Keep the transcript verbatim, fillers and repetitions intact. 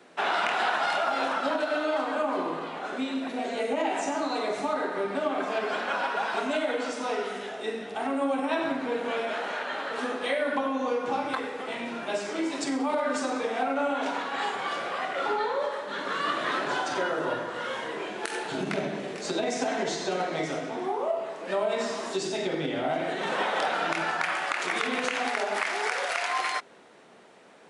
No, no, no, no. I mean, yeah, it sounded like a fart, but no, it's like, in there, it's just like, it, I don't know what happened, but like, there's an air bubble in the pocket, and I squeezed it too hard or something, I don't know. It's terrible. So next time your stomach makes a noise, just think of me, alright?